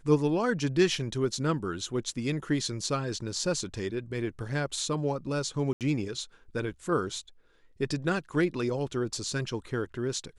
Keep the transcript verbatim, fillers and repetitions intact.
though the large addition to its numbers which the increase in size necessitated made it perhaps somewhat less homogeneous than at first, it did not greatly alter its essential characteristics.